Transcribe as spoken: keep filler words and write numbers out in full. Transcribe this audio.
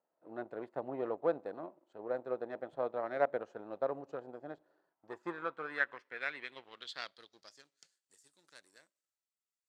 una entrevista muy elocuente, ¿no? Seguramente lo tenía pensado de otra manera, pero se le notaron mucho las intenciones. Decir el otro día Cospedal, y vengo por esa preocupación, decir con claridad